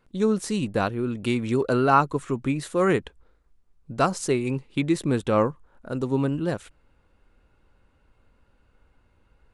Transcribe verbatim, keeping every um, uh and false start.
you will see that he will give you a lakh of rupees for it." Thus saying, he dismissed her, and the woman left.